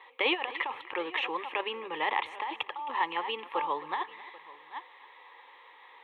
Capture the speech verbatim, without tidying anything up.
Det gjør at kraftproduksjon fra vindmøller er sterkt avhengig av vindforholdene,